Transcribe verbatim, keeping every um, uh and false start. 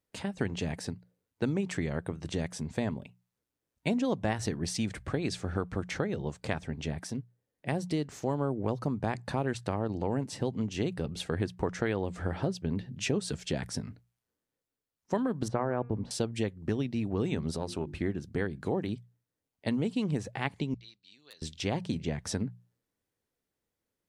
Katherine Jackson, the matriarch of the Jackson family. Angela Bassett received praise for her portrayal of Katherine Jackson, as did former Welcome Back Kotter star Lawrence Hilton Jacobs for his portrayal of her husband, Joseph Jackson. Former Bizarre Album subject Billy D. Williams also appeared as Berry Gordy, and making his acting debut as Jackie Jackson,